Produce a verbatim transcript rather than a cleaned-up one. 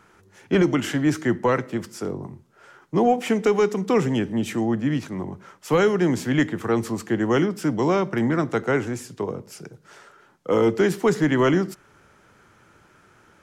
Или большевистской партии в целом. Ну, в общем-то, в этом тоже нет ничего удивительного. В свое время с Великой Французской революцией была примерно такая же ситуация. То есть после революции